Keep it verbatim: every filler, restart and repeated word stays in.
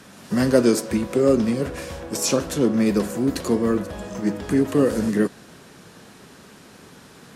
Mangado's people near a structure made of wood covered with paper and graffiti.